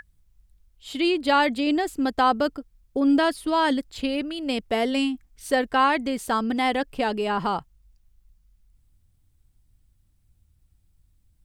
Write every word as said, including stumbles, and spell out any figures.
श्री जार्जेनस मताबक, उं'दा सुआल छे म्हीने पैह्‌लें सरकार दे सामनै रक्खेआ गेआ हा।